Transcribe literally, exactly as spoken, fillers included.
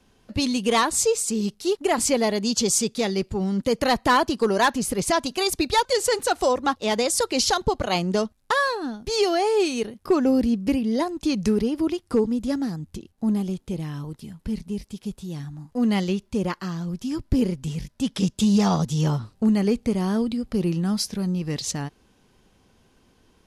Capelli grassi, secchi, grassi alla radice e secchi alle punte, trattati, colorati, stressati, crespi, piatti e senza forma. E adesso che shampoo prendo? Ah, BioAir! Colori brillanti e durevoli come diamanti. Una lettera audio per dirti che ti amo. Una lettera audio per dirti che ti odio. Una lettera audio per il nostro anniversario.